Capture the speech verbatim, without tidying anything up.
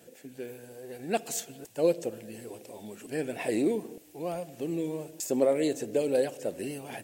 في يعني نقص في التوتر اللي هو موجود، هذا نحيوه ونظن استمرارية الدولة يقتضي واحد